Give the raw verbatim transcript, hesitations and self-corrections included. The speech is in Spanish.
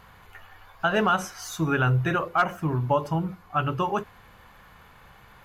Además, su delantero Arthur Bottom anotó ocho.